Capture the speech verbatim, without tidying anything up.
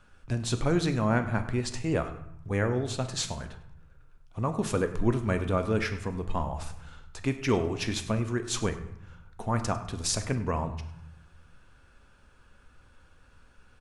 Then supposing I am happiest here, we are all satisfied. And Uncle Philip would have made a diversion from the path to give George his favourite swing, quite up to the second branch